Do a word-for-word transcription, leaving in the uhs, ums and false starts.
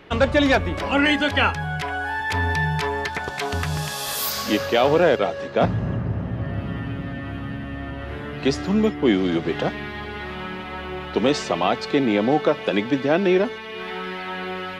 अंदर चली जाती और नहीं तो क्या। ये क्या हो रहा है राधिका? किस धुन में खोई हुई हो बेटा? तुम्हें समाज के नियमों का तनिक भी ध्यान नहीं रहा?